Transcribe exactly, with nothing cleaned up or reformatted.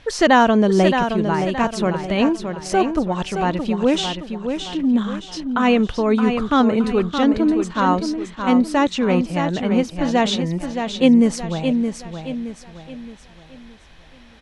Sit out on the lake if you like, that sort of thing. Soak the water butt if you wish. Do not, I implore you, come into a gentleman's house and saturate him and his possessions in this way.